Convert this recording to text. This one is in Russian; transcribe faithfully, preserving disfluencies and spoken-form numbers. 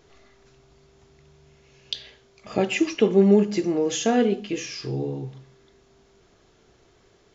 хочу чтобы мультик малышарики шел